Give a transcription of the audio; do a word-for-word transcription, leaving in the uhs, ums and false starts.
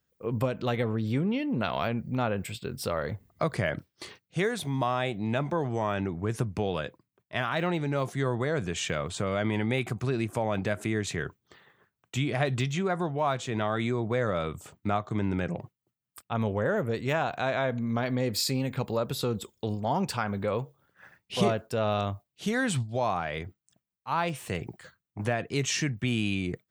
But like a reunion? No, I'm not interested. Sorry. Okay. Here's my number one with a bullet. And I don't even know if you're aware of this show. So, I mean, it may completely fall on deaf ears here. Do you Did you ever watch and are you aware of Malcolm in the Middle? I'm aware of it. Yeah. I, I might may have seen a couple episodes a long time ago. But uh, here's why I think that it should be